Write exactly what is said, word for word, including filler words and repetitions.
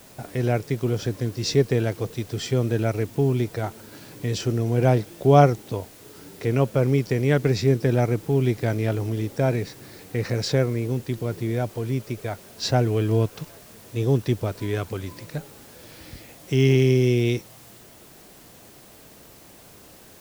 El artículo setenta y siete de la Constitución de la República, en su numeral cuarto, que no permite ni al presidente de la República ni a los militares ejercer ningún tipo de actividad política, salvo el voto, ningún tipo de actividad política. Y